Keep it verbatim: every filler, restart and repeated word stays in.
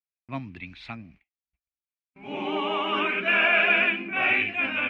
Vandringssang.